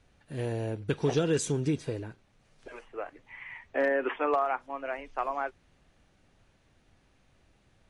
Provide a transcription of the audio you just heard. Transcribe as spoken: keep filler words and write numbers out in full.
به کجا رسوندید فعلا؟ بسم الله الرحمن الرحیم. سلام عرض